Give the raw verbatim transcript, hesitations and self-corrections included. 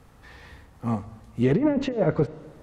Jer inače, ako